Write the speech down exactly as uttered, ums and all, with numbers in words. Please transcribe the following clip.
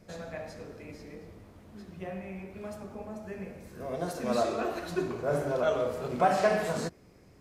να κάνεις ερωτήσεις. Πιάνει, είμαστε ο κόμμα, δεν είναι. Να είστε καλά. Υπάρχει κάτι που σας